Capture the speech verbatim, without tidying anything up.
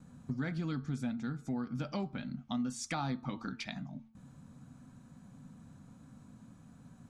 regular presenter for The Open on the Sky Poker channel.